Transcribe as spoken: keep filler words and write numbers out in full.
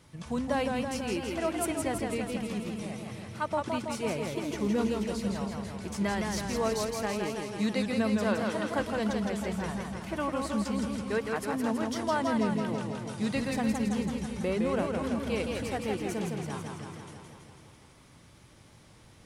본다이 비치 테러 희생자들을 기리기 위해 하버 브릿지에 흰 조명이 켜지며 지난 십이월 십사일 유대교 명절 하누카 기간중 발생한 테러로 숨진 열다섯 명을 추모하는 의미로 유대교 상징인 메노라도 함께 표사될 예정입니다.